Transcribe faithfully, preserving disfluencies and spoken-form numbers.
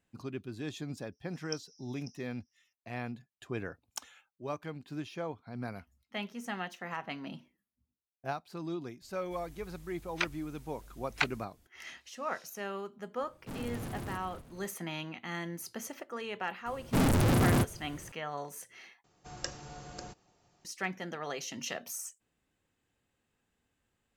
including positions at Pinterest, LinkedIn, and Twitter. Welcome to the show, Jimena. Thank you so much for having me. Absolutely. So uh, give us a brief overview of the book. What's it about? Sure. So the book is about listening, and specifically about how we can improve our listening skills, strengthen the relationships.